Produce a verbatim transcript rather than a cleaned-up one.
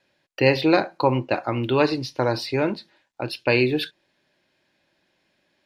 Tesla compta amb dues instal·lacions als països